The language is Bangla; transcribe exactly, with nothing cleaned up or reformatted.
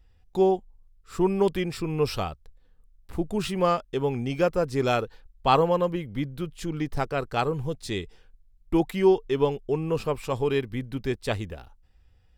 কো শূন্য তিন শূন্য সাত, ফুকুশিমা এবং নিগাতা জেলার পারমাণবিক বিদ্যুৎচুল্লি থাকার কারণ হচ্ছে টোকিও এবং অন্য সব শহরের বিদ্যুতের চাহিদা